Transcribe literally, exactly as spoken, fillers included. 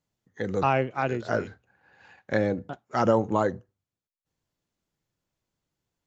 And look, I, I do too. I, and I don't like